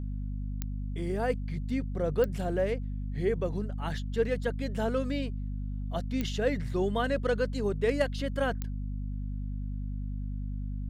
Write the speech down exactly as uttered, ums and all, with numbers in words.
ए I किती प्रगत झालंय हे बघून आश्चर्यचकित झालो मी. अतिशय जोमाने प्रगती होतेय या क्षेत्रात.